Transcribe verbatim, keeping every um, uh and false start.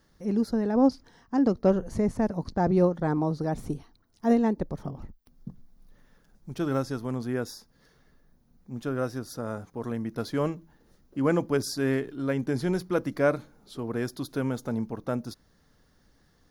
el uso de la voz al doctor César Octavio Ramos García. Adelante, por favor. Muchas gracias, buenos días. Muchas gracias uh, por la invitación. Y bueno, pues eh, la intención es platicar sobre estos temas tan importantes.